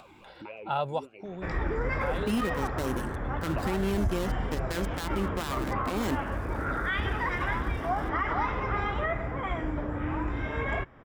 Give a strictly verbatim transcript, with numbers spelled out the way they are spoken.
à avoir couru. Beautiful baby, from premium gifts to show-stopping flowers and